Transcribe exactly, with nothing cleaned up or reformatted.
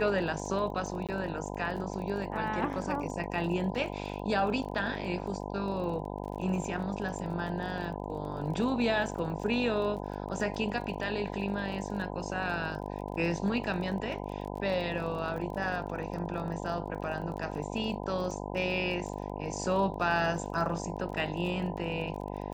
de las sopas, huyo de los caldos, huyo de cualquier Ajá. cosa que sea caliente. Y ahorita eh, justo iniciamos la semana con lluvias, con frío. O sea, aquí en Capital el clima es una cosa que es muy cambiante, pero ahorita, por ejemplo, me he estado preparando cafecitos, tés, eh, sopas, arrocito caliente.